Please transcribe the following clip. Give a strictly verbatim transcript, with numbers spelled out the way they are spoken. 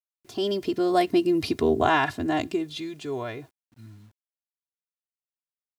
entertaining people, like making people laugh, and that gives you joy. Mm.